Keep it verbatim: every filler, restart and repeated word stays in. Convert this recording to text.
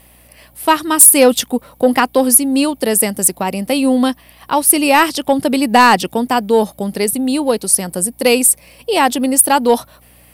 Farmacêutico, com quatorze mil trezentas e quarenta e um, auxiliar de contabilidade, contador, com treze mil oitocentos e três e administrador,